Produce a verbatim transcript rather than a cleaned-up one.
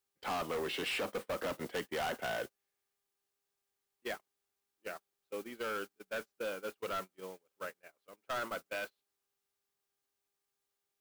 toddler was just shut the fuck up and take the iPad. Yeah, yeah. So these are that's the that's what I'm dealing with right now. So I'm trying my best